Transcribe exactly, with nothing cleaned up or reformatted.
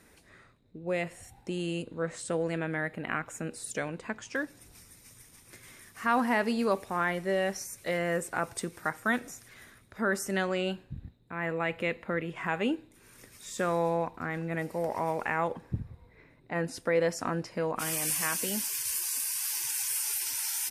with the Rust-Oleum American Accent stone texture. How heavy you apply this is up to preference. Personally, I like it pretty heavy, so I'm gonna go all out and spray this until I am happy.